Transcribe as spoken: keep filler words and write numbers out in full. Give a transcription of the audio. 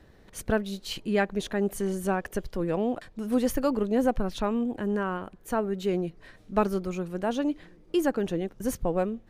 sprawdzić, jak mieszkańcy zaakceptują. dwudziestego grudnia zapraszam na cały dzień bardzo dużych wydarzeń i zakończenie zespołem